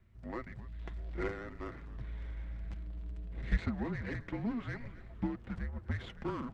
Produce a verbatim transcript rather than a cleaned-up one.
Winning. And uh, he said Willie hate to lose him, but that he would be superb.